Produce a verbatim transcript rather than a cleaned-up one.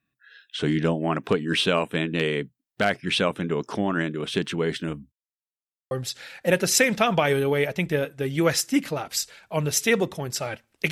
So you don't want to put yourself in a, back yourself into a corner, into a situation of. And at the same time, by the way, I think the, the U S D collapse on the stablecoin side,